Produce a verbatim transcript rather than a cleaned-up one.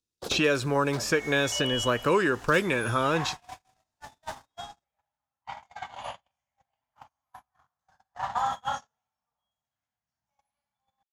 she has morning sickness and is like, oh, you're pregnant, huh? And she,